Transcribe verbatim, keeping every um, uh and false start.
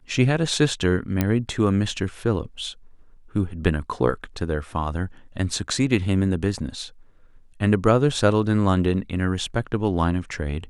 She had a sister married to a Mister Phillips, who had been a clerk to their father and succeeded him in the business, and a brother settled in London in a respectable line of trade,